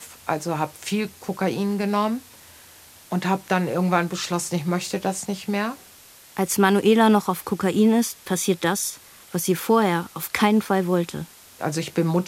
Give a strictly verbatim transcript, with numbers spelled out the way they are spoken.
also habe viel Kokain genommen und habe dann irgendwann beschlossen, ich möchte das nicht mehr. Als Manuela noch auf Kokain ist, passiert das, was sie vorher auf keinen Fall wollte. Also ich bin